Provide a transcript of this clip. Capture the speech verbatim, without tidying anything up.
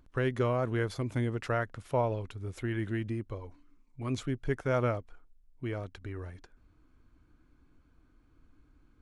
Pray God we have something of a track to follow to the Three Degree Depot. Once we pick that up, we ought to be right.